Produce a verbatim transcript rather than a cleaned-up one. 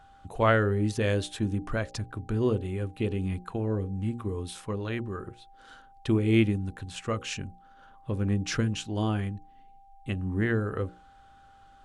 inquiries as to the practicability of getting a corps of Negroes for laborers to aid in the construction of an entrenched line in rear of